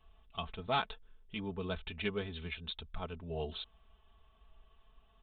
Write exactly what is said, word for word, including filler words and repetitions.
After that, he will be left to gibber his visions to padded walls.